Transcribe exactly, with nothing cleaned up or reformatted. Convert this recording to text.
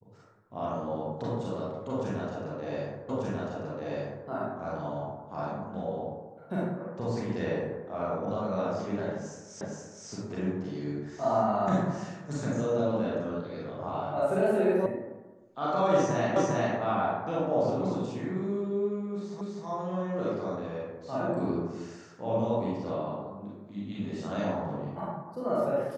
あの、頓挫だ、頓挫になっちゃったんで、頓挫になっちゃったんで、あの、はい、もう、遠すぎて、あの、お腹がちびれないです。す吸ってるっていうそんなことやってましたけど、はい。あ、可愛いですね。ですね。はい。でももうそれこそじゅうさん、よねんぐらい生きたんで、すごく、あ、長く生きたい犬でしたね、本当に。